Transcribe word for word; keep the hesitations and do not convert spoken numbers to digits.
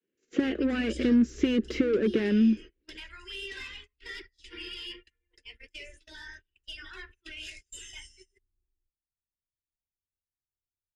Set Y in C two again. Whenever we light the tree, whenever there's love in our place.